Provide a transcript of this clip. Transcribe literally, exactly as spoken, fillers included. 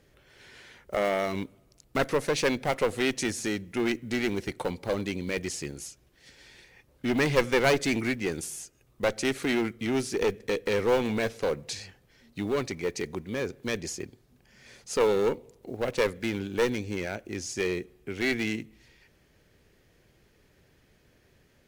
Um, my profession, part of it is uh, do, dealing with the compounding medicines. You may have the right ingredients, but if you use a, a, a wrong method, you won't get a good me medicine. So what I've been learning here is uh, really